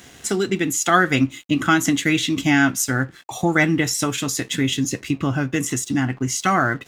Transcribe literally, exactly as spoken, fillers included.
absolutely been starving in concentration camps or horrendous social situations that people have been systematically starved.